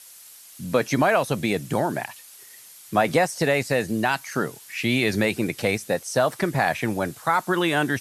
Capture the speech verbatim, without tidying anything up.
But you might also be a doormat. My guest today says not true. She is making the case that self-compassion, when properly understood,